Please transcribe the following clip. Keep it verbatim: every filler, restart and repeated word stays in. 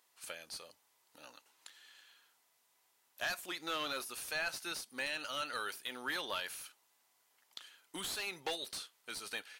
fan, so I don't know. Athlete known as the fastest man on earth in real life, Usain Bolt is his name.